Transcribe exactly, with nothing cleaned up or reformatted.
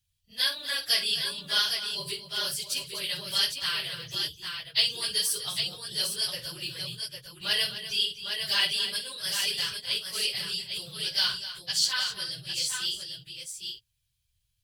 Nangna karigumba COVID positive oiramba tarabdi aingondassu amuk launagadauribani maramdi gari manung asida aikoi ani tunglaga asakwa lambi asi